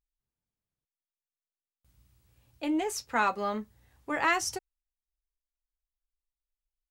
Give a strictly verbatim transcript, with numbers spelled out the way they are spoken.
In this problem, we're asked to